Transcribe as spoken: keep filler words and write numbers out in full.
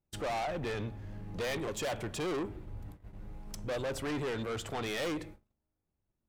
described in Daniel chapter two. But let's read here in verse twenty-eight.